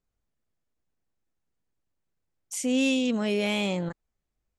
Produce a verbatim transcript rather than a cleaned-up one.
Sí, muy bien.